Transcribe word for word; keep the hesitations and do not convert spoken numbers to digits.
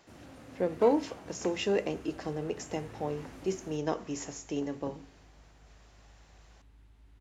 From both a social and economic standpoint, this may not be sustainable.